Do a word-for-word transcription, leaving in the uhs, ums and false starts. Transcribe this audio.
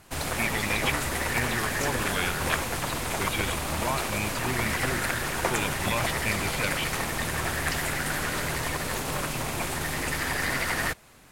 evil nature, and your former way of life, which is rotten through and through, full of lust and deception.